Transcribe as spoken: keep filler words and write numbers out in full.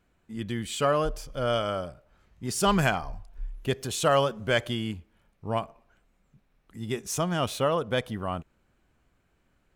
You do Charlotte. Uh, you somehow get to Charlotte, Becky, Ron. You get somehow Charlotte, Becky, Ronda.